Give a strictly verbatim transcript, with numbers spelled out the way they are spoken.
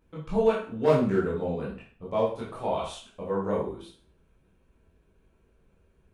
The poet wondered a moment about the cost of a rose.